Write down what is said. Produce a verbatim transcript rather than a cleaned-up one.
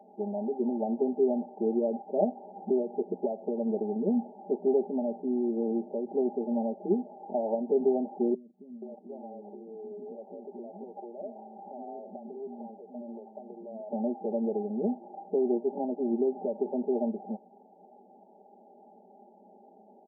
ఏంటంటే దీన్ని one twenty one square యార్డ్స్గా ఇది వచ్చేసి ప్లాట్ చేయడం జరిగింది. సో చూడొచ్చు మనకి ఈ సైట్లో వచ్చేసి మనకి వన్ ట్వంటీ వన్ స్క్వేర్ చేయడం జరిగింది. సో ఇది వచ్చేసి మనకి విలేజ్ అడ్జసెంట్గా కనిపిస్తుంది.